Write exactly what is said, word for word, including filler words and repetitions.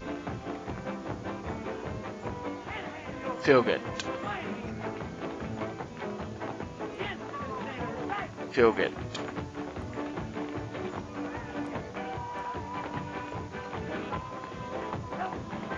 Feel good. Feel good.